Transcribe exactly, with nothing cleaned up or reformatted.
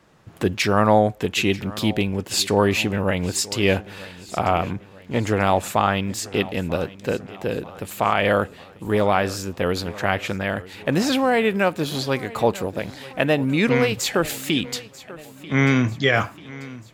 the journal that she had been keeping with the stories she'd been writing with Satya. Um, and Dranelle finds it in the, the, the, the fire, realizes that there was an attraction there. And this is where I didn't know if this was like a cultural thing. And then mutilates mm. her feet. Mm, yeah.